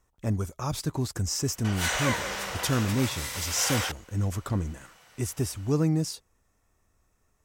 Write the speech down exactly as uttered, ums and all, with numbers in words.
And with obstacles consistently encountered, determination is essential in overcoming them. It's this willingness